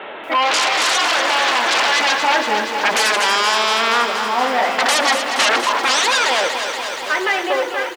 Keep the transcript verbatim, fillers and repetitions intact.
I might